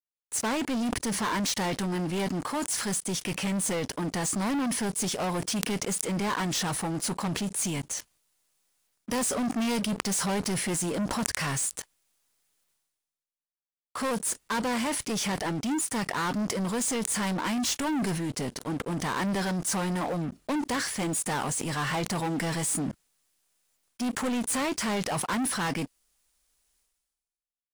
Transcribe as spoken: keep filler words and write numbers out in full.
Zwei beliebte Veranstaltungen werden kurzfristig gecancelt und das neunundvierzig Euro Ticket ist in der Anschaffung zu kompliziert. Das und mehr gibt es heute für Sie im Podcast. Kurz, aber heftig hat am Dienstagabend in Rüsselsheim ein Sturm gewütet und unter anderem Zäune um- und Dachfenster aus ihrer Halterung gerissen. Die Polizei teilt auf Anfrage